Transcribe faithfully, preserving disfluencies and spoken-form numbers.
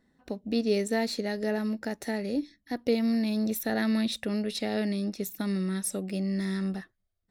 Apo bbiri eza kiragala mu katale, apo emu ne ngisalamu ekitundu kyayo ne ngissa mu maaso g'ennamba.